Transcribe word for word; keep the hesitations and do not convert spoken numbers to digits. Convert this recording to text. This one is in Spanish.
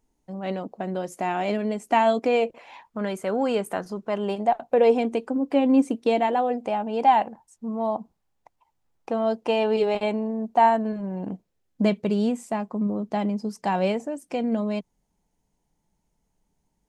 Bueno, cuando está en un estado que uno dice, uy, está súper linda, pero hay gente como que ni siquiera la voltea a mirar, es como, como que viven tan deprisa, como tan en sus cabezas que no ven.